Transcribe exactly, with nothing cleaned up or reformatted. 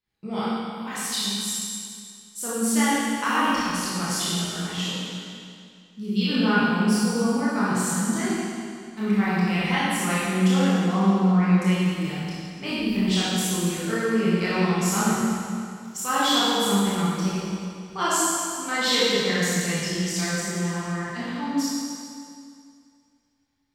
want questions. So instead, I tossed a question over my shoulder. You've even got homeschool homework on a Sunday? I'm trying to get ahead so I can enjoy the long Memorial Day weekend, maybe finish up the school year early and get a long summer. Sly shuffled something on the table. Plus, my shift at Harrison's Antique starts in an hour, and home's